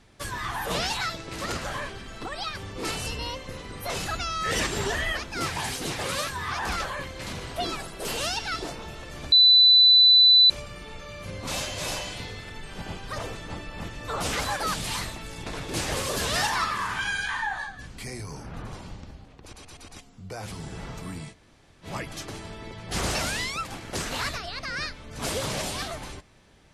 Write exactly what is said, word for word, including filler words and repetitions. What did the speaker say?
Battle three. Fight!